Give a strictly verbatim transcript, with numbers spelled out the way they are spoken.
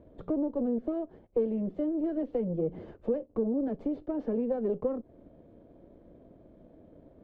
¿Cómo comenzó el incendio de Cenlle? Fue con una chispa salida del corte